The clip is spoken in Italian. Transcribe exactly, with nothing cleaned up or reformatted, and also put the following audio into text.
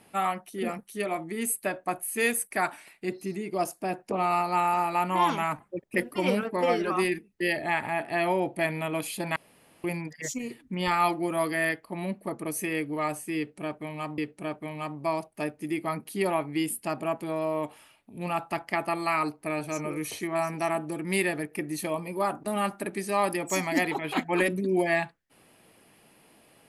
No, anch'io, anch'io l'ho vista, è pazzesca e ti dico, aspetto la, la- la Eh, nona, è perché vero, è comunque voglio vero. dirti, è, è- è open lo scenario, quindi Sì. mi auguro che comunque prosegua, sì, proprio una, proprio una botta e ti dico, anch'io l'ho vista proprio una attaccata all'altra, cioè non Sì, riuscivo ad sì, andare a sì. dormire perché dicevo, mi guardo un altro episodio, poi Sì. magari facevo le due.